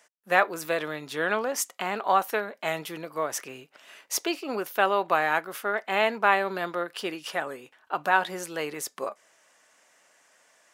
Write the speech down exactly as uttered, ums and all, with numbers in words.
That was veteran journalist and author Andrew Nagorski speaking with fellow biographer and bio member Kitty Kelly about his latest book.